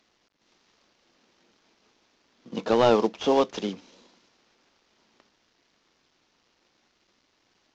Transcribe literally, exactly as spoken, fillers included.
Николая Рубцова, три.